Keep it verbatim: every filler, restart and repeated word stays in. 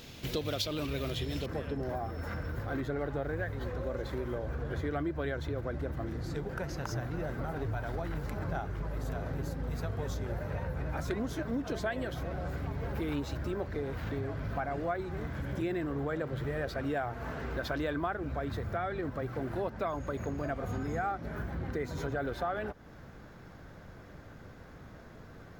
Todo por hacerle un reconocimiento póstumo a, a Luis Alberto Herrera, que me tocó recibirlo, recibirlo a mí, podría haber sido cualquier familia. ¿Se busca esa salida al mar de Paraguay? ¿En qué está esa, esa, esa posibilidad? Hace mucho, muchos años que insistimos que, que Paraguay tiene en Uruguay la posibilidad de la salida, la salida al mar, un país estable, un país con costa, un país con buena profundidad. Ustedes eso ya lo saben.